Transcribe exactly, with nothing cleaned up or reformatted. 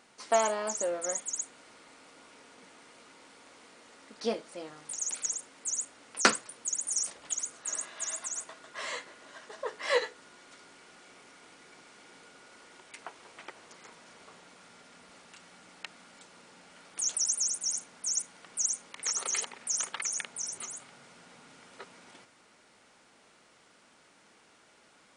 badass or whatever. Get it, Sam.